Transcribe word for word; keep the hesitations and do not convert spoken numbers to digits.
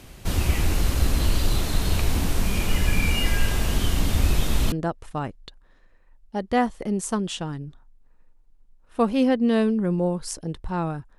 Up fight, a death in sunshine, for he had known remorse and power,